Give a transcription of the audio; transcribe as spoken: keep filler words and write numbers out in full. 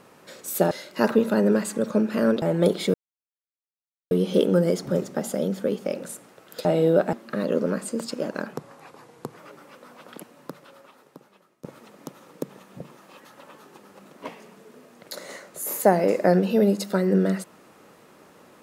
So how can we find the mass of a compound? And make sure you're hitting all those points by saying three things. So uh, add all the masses together. So um, here we need to find the mass